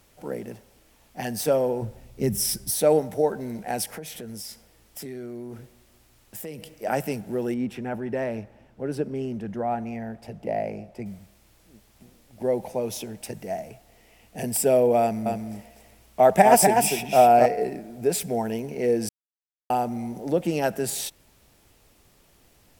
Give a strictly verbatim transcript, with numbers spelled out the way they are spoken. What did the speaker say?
separated. And so it's so important as Christians to think, I think really each and every day, what does it mean to draw near today, to grow closer today? And so um, um, our passage, our passage uh, this morning is um, looking at this